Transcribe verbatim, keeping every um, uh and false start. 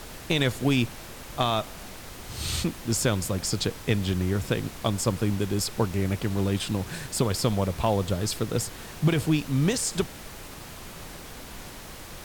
And if we, uh, this sounds like such an engineer thing on something that is organic and relational, so I somewhat apologize for this. But if we misde-